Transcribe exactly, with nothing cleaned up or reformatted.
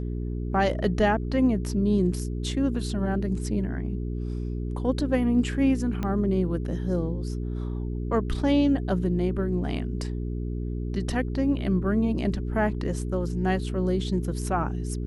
by adapting its means to the surrounding scenery, cultivating trees in harmony with the hills or plain of the neighboring land, detecting and bringing into practice those nice relations of size